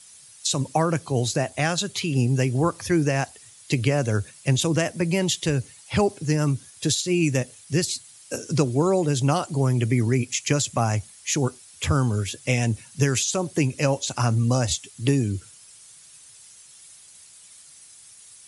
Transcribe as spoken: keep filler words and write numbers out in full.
some articles that as a team, they work through that together. And so that begins to help them to see that this, uh, the world is not going to be reached just by short termers, and there's something else I must do.